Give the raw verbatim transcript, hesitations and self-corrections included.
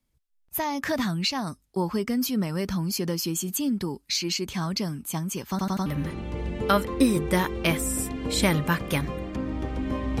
在课堂上，我会根据每位同学的学习进度实时调整讲解方法。Av Ida S. Källbacken